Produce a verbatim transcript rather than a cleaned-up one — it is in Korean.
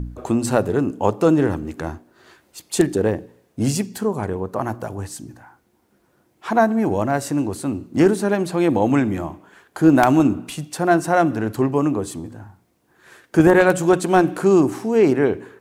군사들은 어떤 일을 합니까? 십칠 절에 이집트로 가려고 떠났다고 했습니다. 하나님이 원하시는 곳은 예루살렘 성에 머물며 그 남은 비천한 사람들을 돌보는 것입니다. 그대라가 죽었지만 그 후의 일을